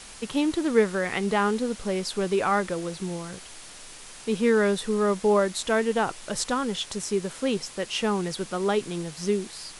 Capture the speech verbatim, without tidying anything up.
They came to the river and down to the place where the Argo was moored. The heroes who were aboard started up, astonished to see the fleece that shone as with the lightning of Zeus.